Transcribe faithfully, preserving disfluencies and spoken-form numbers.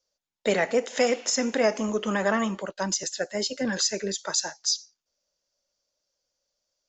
Per aquest fet sempre ha tingut una gran importància estratègica en els segles passats.